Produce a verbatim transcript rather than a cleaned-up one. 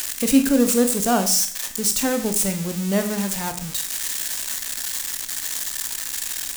If he could have lived with us, this terrible thing would never have happened.